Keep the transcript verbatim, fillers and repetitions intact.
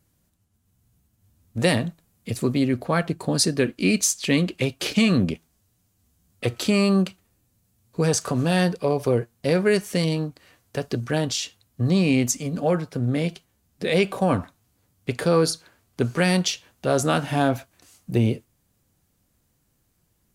then it will be required to consider each string a king. A king who has command over everything that the branch needs in order to make the acorn, because the branch does not have the